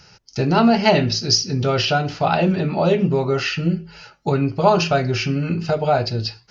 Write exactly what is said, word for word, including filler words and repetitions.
Der Name Helms ist in Deutschland vor allem im Oldenburgischen und Braunschweigischen verbreitet.